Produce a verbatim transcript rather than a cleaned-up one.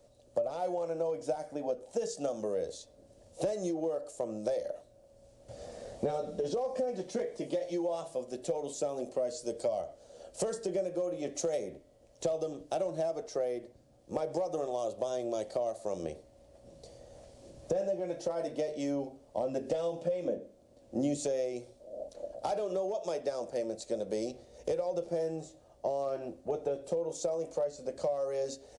But I want to know exactly what this number is. Then you work from there. Now, there's all kinds of tricks to get you off of the total selling price of the car. First, they're going to go to your trade. Tell them, I don't have a trade. My brother-in-law is buying my car from me. Then they're going to try to get you on the down payment. And you say, I don't know what my down payment's going to be. It all depends on what the total selling price of the car is